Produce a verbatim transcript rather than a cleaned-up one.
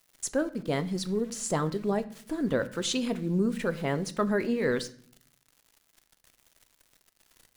spoke again, his words sounded like thunder, for she had removed her hands from her ears.